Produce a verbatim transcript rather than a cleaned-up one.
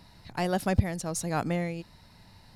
I left my parents' house. I got married.